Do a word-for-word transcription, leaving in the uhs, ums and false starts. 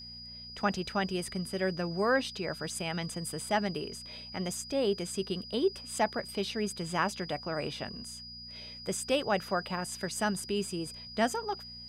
twenty twenty is considered the worst year for salmon since the seventies, and the state is seeking eight separate fisheries disaster declarations. The statewide forecast for some species doesn't look